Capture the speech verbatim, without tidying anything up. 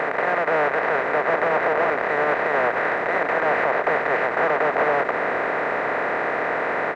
Canada, this is November Alpha one, Sierra Sierra, the International Space Station, total good will.